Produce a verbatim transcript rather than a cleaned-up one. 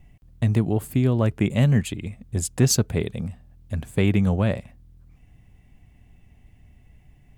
and it will feel like the energy is dissipating and fading away.